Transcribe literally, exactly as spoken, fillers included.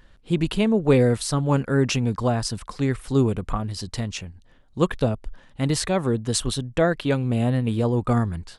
He became aware of someone urging a glass of clear fluid upon his attention, looked up, and discovered this was a dark young man in a yellow garment.